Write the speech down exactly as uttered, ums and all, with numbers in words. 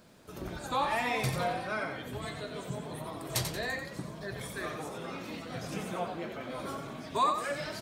Stop. Hey, next, et cetera. Box.